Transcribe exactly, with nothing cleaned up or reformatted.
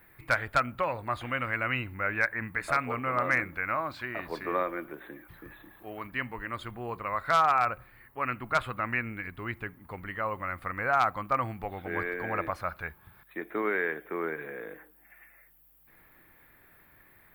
Están todos más o menos en la misma, empezando nuevamente, ¿no? Sí, afortunadamente sí. Sí, sí, sí. Hubo un tiempo que no se pudo trabajar. Bueno, en tu caso también estuviste complicado con la enfermedad. Contanos un poco cómo, sí, cómo la pasaste. Sí, estuve, estuve